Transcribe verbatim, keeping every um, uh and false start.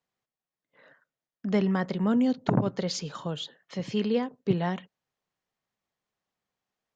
Del matrimonio tuvo tres hijos: Cecilia, Pilar.